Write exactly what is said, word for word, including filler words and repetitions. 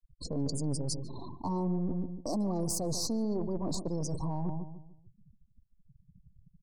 killing diseases. Um, anyway, so she, we watched videos of her.